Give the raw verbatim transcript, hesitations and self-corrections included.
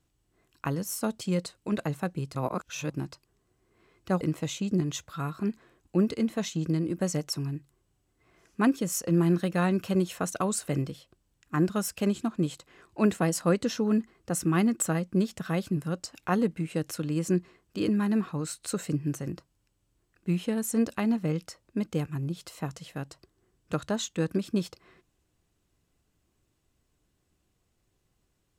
Alles sortiert und alphabetisch geschnitten. In verschiedenen Sprachen und in verschiedenen Übersetzungen. Manches in meinen Regalen kenne ich fast auswendig, anderes kenne ich noch nicht und weiß heute schon, dass meine Zeit nicht reichen wird, alle Bücher zu lesen, die in meinem Haus zu finden sind. Bücher sind eine Welt, mit der man nicht fertig wird. Doch das stört mich nicht.